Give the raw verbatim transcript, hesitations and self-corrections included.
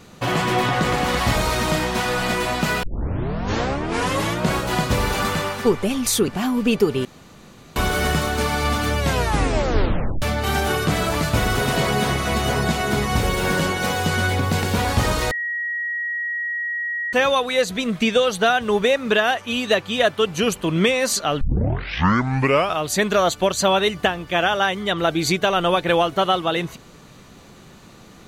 Hotel Suipao Vituri. Avui és vint-i-dos de novembre i d'aquí a tot just un mes, el desembre, el Centre d'Esports Sabadell tancarà l'any amb la visita a la nova Creu Alta del València.